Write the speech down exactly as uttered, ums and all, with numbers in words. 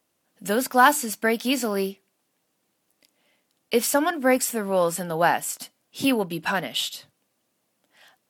Those glasses break easily. If someone breaks the rules in the West, he will be punished.